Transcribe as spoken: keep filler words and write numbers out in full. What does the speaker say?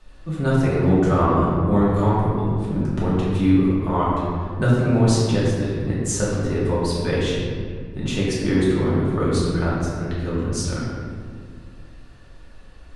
With nothing more drama, more incomparable from the point of view of art, nothing more suggestive in its subtlety of observation, than Shakespeare's drawing of Rosencrantz and Guildenstern.